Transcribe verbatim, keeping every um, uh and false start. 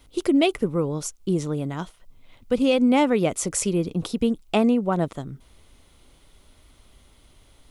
He could make the rules easily enough, but he had never yet succeeded in keeping any one of them.